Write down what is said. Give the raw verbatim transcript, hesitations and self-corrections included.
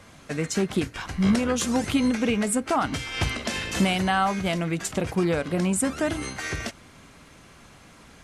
Sledeća ekipa. Miloš Vukin brine za ton. Nena Ognjenović Trkulja organizator.